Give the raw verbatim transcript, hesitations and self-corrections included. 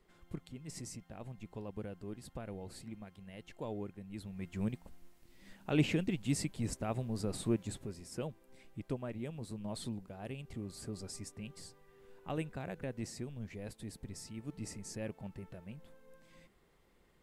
Por que necessitavam de colaboradores para o auxílio magnético ao organismo mediúnico? Alexandre disse que estávamos à sua disposição e tomaríamos o nosso lugar entre os seus assistentes. Alencar agradeceu num gesto expressivo de sincero contentamento.